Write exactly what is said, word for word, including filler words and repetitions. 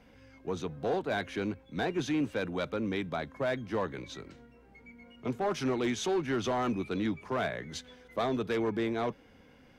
was a bolt-action, magazine-fed weapon made by Krag Jorgensen. Unfortunately, soldiers armed with the new Krags found that they were being out